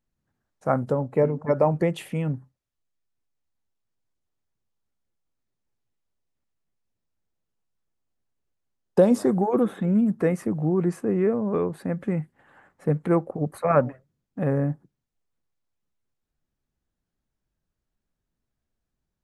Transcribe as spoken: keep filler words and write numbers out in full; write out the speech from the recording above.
sabe? Então, eu quero, quero dar um pente fino. Tem seguro, sim, tem seguro. Isso aí eu, eu sempre, sempre preocupo, sabe? É,